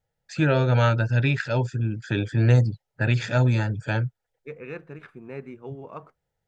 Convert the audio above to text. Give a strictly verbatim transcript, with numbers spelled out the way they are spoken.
كتير أوي يا جماعة، ده تاريخ أوي في ال... في, ال... في النادي، تاريخ أوي يعني، فاهم. غير تاريخ في النادي، هو اكتر